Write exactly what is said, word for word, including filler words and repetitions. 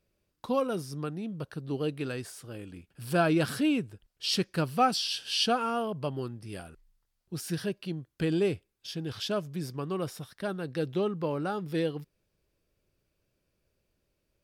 כל הזמנים בכדורגל הישראלי, והיחיד שכבש שער במונדיאל. הוא שיחק עם פלה, שנחשב בזמנו לשחקן הגדול בעולם, והרוויח